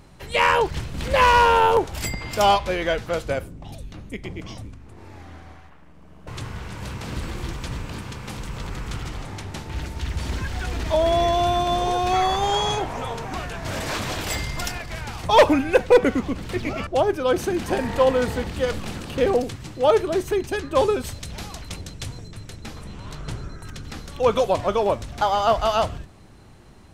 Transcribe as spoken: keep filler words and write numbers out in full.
Yo! No! Oh, there you go. First death. Oh! Oh no! Why did I say ten dollars and get kill? Why did I say ten dollars? Oh, I got one! I got one! Ow! Ow! Ow! Ow!